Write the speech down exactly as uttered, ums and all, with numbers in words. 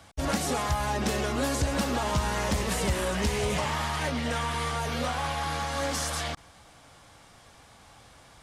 My time and I'm losing my mind. Hear me, I'm not lost.